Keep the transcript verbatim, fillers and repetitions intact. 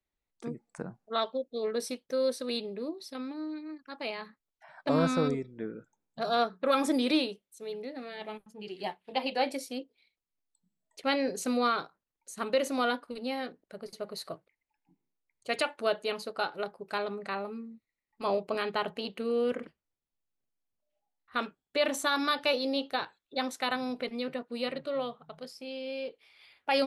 Hmm, gitu. kalau aku Tulus itu Sewindu sama apa ya? Tem Oh, Sewindu. eh, eh, Ruang Sendiri, Sewindu sama Ruang Sendiri. Ya, udah itu aja sih. Cuman semua hampir semua lagunya bagus-bagus kok. Cocok buat yang suka lagu kalem-kalem, mau pengantar tidur. Hampir sama kayak ini Kak, yang sekarang bandnya udah buyar itu loh. Apa sih?